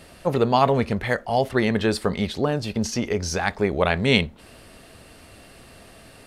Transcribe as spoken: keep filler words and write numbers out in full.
Over the model, we compare all three images from each lens. You can see exactly what I mean.